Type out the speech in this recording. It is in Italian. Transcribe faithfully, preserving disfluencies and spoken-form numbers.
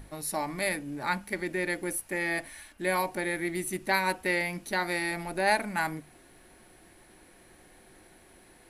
Non so, a me anche vedere queste le opere rivisitate in chiave moderna.